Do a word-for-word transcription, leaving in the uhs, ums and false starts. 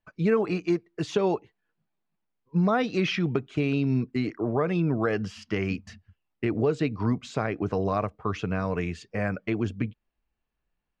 You know, it, it so my issue became it, running Red State. It was a group site with a lot of personalities, and it was beginning